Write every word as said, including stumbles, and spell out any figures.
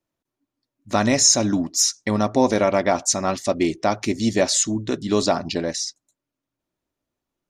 Vanessa Lutz è una povera ragazza analfabeta che vive a sud di Los Angeles.